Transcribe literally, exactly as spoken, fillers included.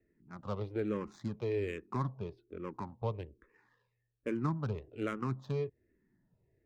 a través de los siete cortes que lo componen. El nombre, La Noche,